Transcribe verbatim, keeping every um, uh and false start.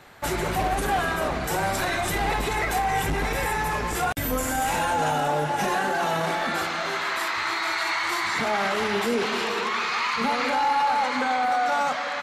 Hello, hello.